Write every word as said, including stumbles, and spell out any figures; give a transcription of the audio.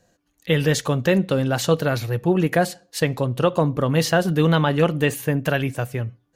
El descontento en las otras repúblicas se encontró con promesas de una mayor descentralización.